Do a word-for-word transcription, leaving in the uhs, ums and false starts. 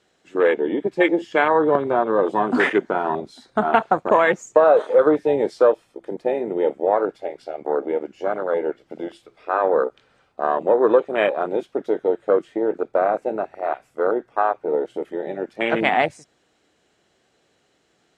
Schrader. You could take a shower going down the road as long as there's good balance. Uh, of course. But everything is self-contained. We have water tanks on board. We have a generator to produce the power. Um, what we're looking at on this particular coach here, the bath and a half, very popular. So if you're entertaining... Okay, I